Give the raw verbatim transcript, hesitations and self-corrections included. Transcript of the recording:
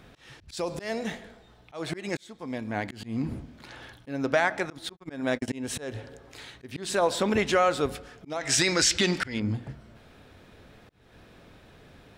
So then I was reading a Superman magazine, and in the back of the Superman magazine it said, if you sell so many jars of Noxzema skin cream,